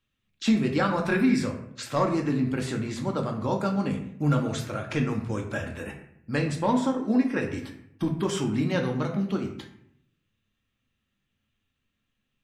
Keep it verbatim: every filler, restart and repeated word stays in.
Ci vediamo a Treviso. Storie dell'impressionismo da Van Gogh a Monet. Una mostra che non puoi perdere. Main sponsor Unicredit. Tutto su lineadombra punto it.